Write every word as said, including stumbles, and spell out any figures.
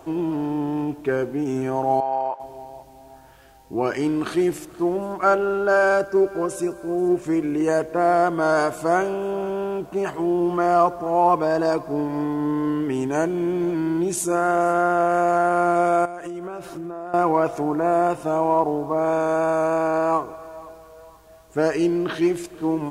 كبيرا وإن خفتم ألا تقسطوا في اليتامى فانكحوا ما طاب لكم من النساء مثنى وثلاث ورباع فإن خفتم